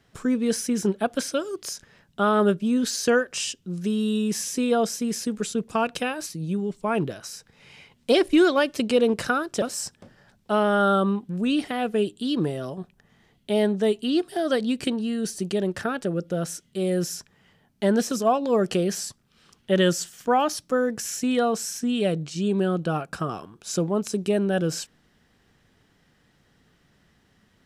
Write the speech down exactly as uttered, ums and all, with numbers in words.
previous season episodes. Um, if you search the C L C Super Sleuth Podcast, you will find us. If you would like to get in contact, um, we have an email, and the email that you can use to get in contact with us is, and this is all lowercase, it is frostburgclc at gmail dot com. So once again, that is